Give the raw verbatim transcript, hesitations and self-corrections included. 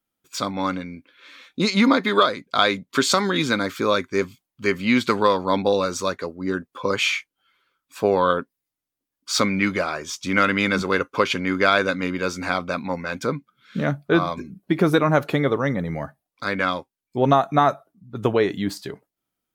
someone. And you, you might be right. I, for some reason, I feel like they've, they've used the Royal Rumble as like a weird push for some new guys. Do you know what I mean? As a way to push a new guy that maybe doesn't have that momentum. Yeah. It, um, because they don't have King of the Ring anymore. I know. Well, not, not the way it used to.